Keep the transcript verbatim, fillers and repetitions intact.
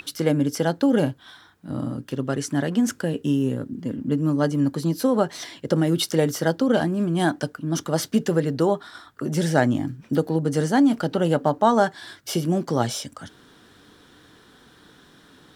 учителями литературы Кира Борисовна Рогинская и Людмила Владимировна Кузнецова. Это мои учителя литературы. Они меня так немножко воспитывали до дерзания, до клуба дерзания, в который я попала в седьмом классе.